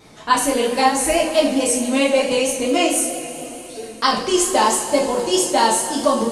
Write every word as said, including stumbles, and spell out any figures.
A celebrarse el diecinueve de este mes, artistas, deportistas y conductores